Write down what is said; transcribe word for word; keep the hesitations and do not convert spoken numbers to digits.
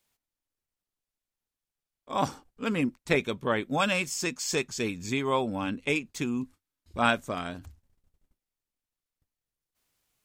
Oh, let me take a break. one eight six six, eight zero one, eight two five five.